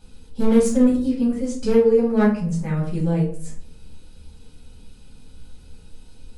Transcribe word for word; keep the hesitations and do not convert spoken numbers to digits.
He may spend the evening with his dear William Larkins now if he likes.